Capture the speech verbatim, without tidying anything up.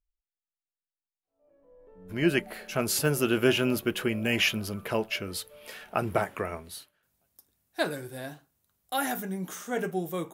Music transcends the divisions between nations and cultures and backgrounds. Hello there. I have an incredible vocal